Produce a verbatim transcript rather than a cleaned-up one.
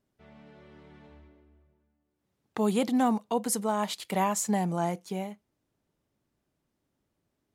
Po jednom obzvlášť krásném létě